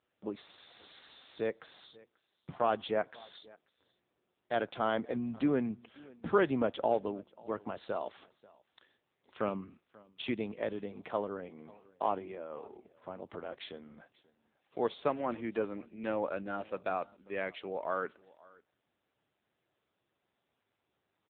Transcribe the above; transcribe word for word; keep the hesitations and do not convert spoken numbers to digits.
six projects at a time and doing pretty much all the work myself, from shooting, editing, coloring, audio, final production. For someone who doesn't know enough about the actual art,